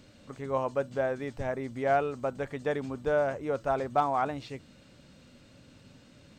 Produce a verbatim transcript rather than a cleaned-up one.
turkiga oo badbaadiyay tahriibiyaal badda ka jari muddo iyo Taliban oo calan sheeg